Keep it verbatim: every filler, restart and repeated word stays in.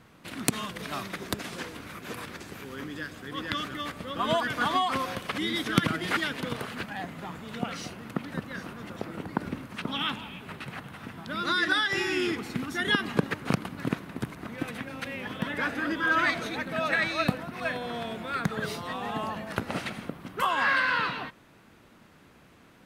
Bravo, bravo! Vieni, ce l'hai di dietro! Eh, vai, vai! Seriamo! Cazzo libero! C'hai! Oh, mano!